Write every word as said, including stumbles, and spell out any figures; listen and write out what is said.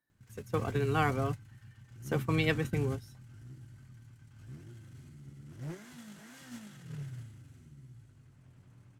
because it's all other than Laravel. So for me, everything was